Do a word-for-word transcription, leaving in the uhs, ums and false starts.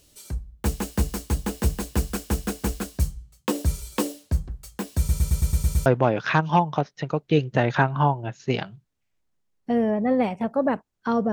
บ่อยๆข้างห้องเขาฉันก็เกรงใจข้างห้องอะเสียงเออนั่นแหละเธอก็แบบเอาแบบ